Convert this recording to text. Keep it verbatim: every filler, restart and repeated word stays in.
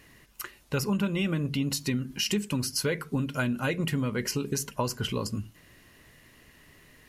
Das Unternehmen dient dem Stiftungszweck und ein Eigentümerwechsel ist ausgeschlossen.